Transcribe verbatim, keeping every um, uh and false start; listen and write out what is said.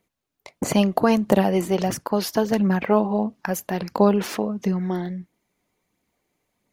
Se encuentra desde las costas del Mar Rojo hasta el Golfo de Omán.